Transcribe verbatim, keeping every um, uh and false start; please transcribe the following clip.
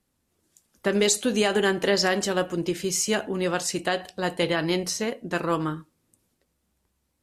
També estudià durant tres anys a la Pontifícia Universitat Lateranense de Roma.